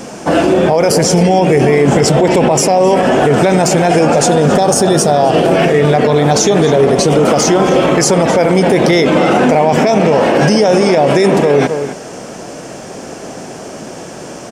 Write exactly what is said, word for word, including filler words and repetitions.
Ahora se sumó desde el presupuesto pasado el Plan Nacional de Educación en Cárceles a, en la coordinación de la Dirección de Educación. Eso nos permite que, trabajando día a día dentro del